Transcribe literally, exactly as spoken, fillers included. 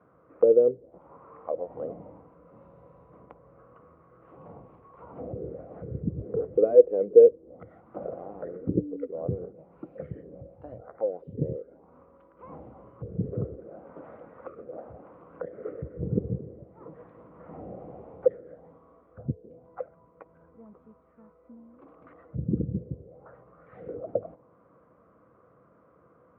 by them? Probably. Did I attempt it? Um, which one? That's bullshit. Won't you trust me?